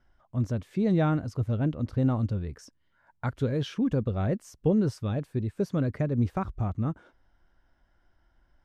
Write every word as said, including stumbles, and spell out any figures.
und seit vielen Jahren als Referent und Trainer unterwegs. Aktuell schult er bereits bundesweit für die Fissmann Academy Fachpartner